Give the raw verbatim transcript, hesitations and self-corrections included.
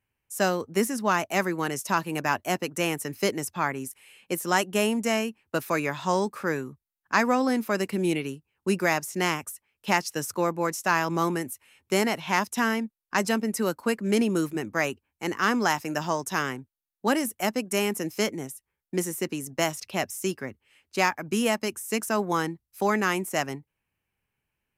So this is why everyone is talking about epic dance and fitness parties. It's like game day, but for your whole crew. I roll in for the community. We grab snacks, catch the scoreboard-style moments. Then at halftime, I jump into a quick mini-movement break, and I'm laughing the whole time. What is epic dance and fitness? Mississippi's best-kept secret. B Epic six oh one, four nine seven.